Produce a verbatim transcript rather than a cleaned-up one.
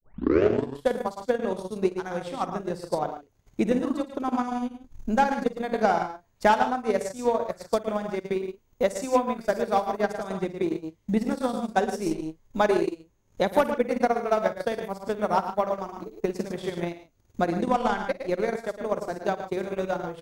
First పేరులో వస్తుంది అనే విషయం అర్థం చేసుకోవాలి. ఇది ఎందుకు చెప్తున్నాం మనం? ఇందాక చెప్పినట్టుగా చాలా మంది ఎస్ఈఓ ఎక్స్పర్ట్లు అని చెప్పి ఎస్ఈఓ మీకు సర్వీస్ ఆఫర్ చేస్తామని చెప్పి బిజినెస్ కలిసి మరి ఎఫర్ట్ పెట్టిన తర్వాత కూడా వెబ్సైట్ ఫస్ట్ పేజ్లో రాకపోవడం మనకి తెలిసిన విషయమే. మరి ఇందువల్ల అంటే ఇరవై ఆరు స్టెప్లు వారు సరిగ్గా చేయడం లేదు అన్న